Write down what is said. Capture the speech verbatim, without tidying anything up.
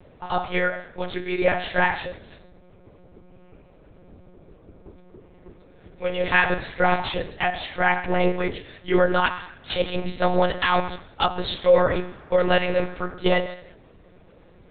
Up here, which would be the abstractions. When you have abstractions, abstract language, you are not taking someone out of the story or letting them forget